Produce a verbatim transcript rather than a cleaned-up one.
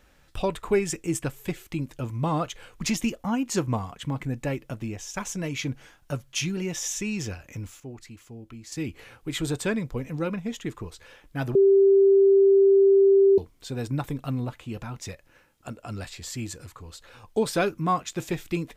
Pod Quiz is the fifteenth of March, which is the Ides of March, marking the date of the assassination of Julius Caesar in forty-four B C, which was a turning point in Roman history, of course. Now, the so there's nothing unlucky about it, unless you're Caesar, of course. Also, March the fifteenth